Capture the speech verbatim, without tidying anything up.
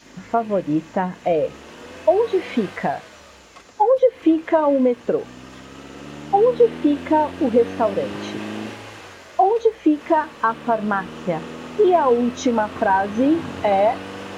A favorita é... Onde fica? Onde fica o metrô? Onde fica o restaurante? Onde fica a farmácia? E a última frase é...